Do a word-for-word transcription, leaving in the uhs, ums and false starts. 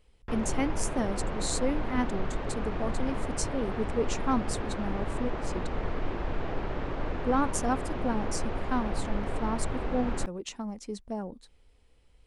Intense thirst was soon added to the bodily fatigue with which Hans was now afflicted. Glance after glance he cast on the flask of water which hung at his belt.